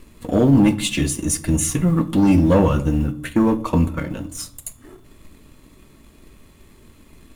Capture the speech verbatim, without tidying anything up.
for all mixtures is considerably lower than the pure components.